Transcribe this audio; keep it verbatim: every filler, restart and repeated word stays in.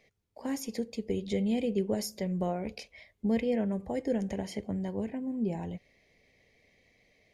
Quasi tutti i prigionieri di Westerbork morirono poi durante la seconda guerra mondiale.